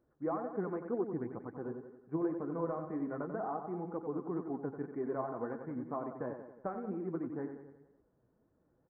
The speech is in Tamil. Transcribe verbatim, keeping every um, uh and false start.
வியாழக்கிழமைக்கு ஒத்திவைக்கப்பட்டது. ஜூலை பதினோராம் தேதி நடந்த அதிமுக பொதுக்குழு கூட்டத்திற்கு எதிரான வழக்கை விசாரித்த தனி நீதிபதி ஜெய்